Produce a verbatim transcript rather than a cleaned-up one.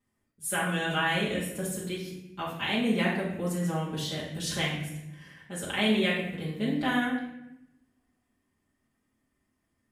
Sammelrei ist, dass du dich auf eine Jacke pro Saison beschränkst. Also eine Jacke für den Winter,